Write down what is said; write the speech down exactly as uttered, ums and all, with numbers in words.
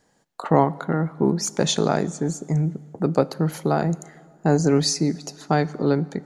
Crocker, who specializes in the butterfly, has received five Olympic